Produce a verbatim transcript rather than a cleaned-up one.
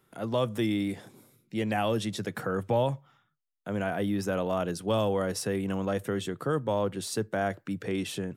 I love the the analogy to the curveball. I mean, I, I use that a lot as well, where I say, you know, when life throws you a curveball, just sit back, be patient,